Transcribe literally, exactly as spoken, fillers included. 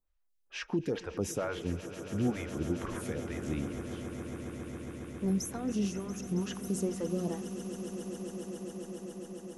Escuta esta passagem do livro do profeta Isaías. Não são jejuns como os que fizeis agora,